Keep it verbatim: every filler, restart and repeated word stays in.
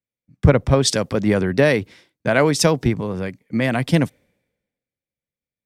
put a post up the other day that I always tell people, like, man, I can't